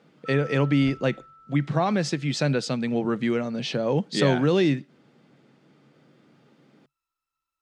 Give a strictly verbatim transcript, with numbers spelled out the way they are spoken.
it, it'll be like, we promise if you send us something, we'll review it on the show. So yeah. really